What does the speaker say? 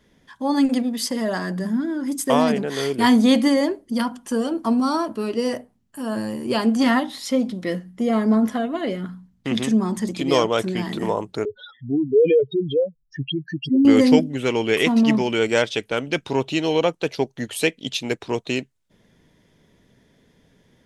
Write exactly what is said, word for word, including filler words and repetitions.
Onun gibi bir şey herhalde. Ha, hiç denemedim. Aynen öyle. Yani yedim, yaptım ama böyle e, yani diğer şey gibi, diğer mantar var ya, Hı hı. kültür mantarı Ki gibi normal yaptım kültür yani. mantarı. Bu böyle yapınca kütür kütür oluyor. Çok güzel oluyor. Et gibi Tamam. oluyor gerçekten. Bir de protein olarak da çok yüksek. İçinde protein